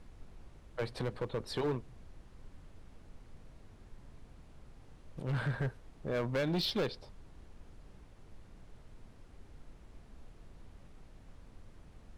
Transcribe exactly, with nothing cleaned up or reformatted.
Vielleicht Teleportation. Ja, wäre nicht schlecht.